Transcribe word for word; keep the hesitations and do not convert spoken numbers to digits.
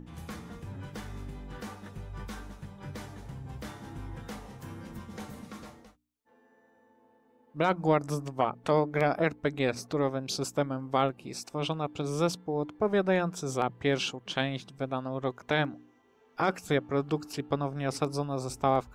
Blackguards dwa to gra R P G z turowym systemem walki stworzona przez zespół odpowiadający za pierwszą część wydaną rok temu. Akcja produkcji ponownie osadzona została w